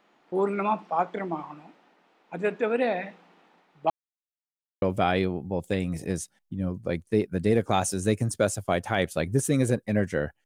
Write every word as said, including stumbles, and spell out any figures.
பூர்ணமாக பாத்திரமாகணும். அதை தவிர valuable things is, you know, like they, the data classes, they can specify types like this thing is an integer.